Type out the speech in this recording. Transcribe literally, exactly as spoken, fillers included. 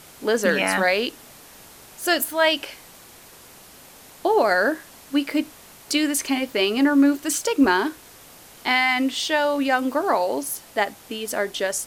lizards, yeah. right? So it's like, or we could do this kind of thing and remove the stigma and show young girls that these are just